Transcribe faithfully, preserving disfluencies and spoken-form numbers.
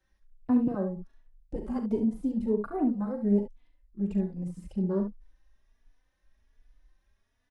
I know, but that didn't seem to occur to Margaret, returned Missus Kimball.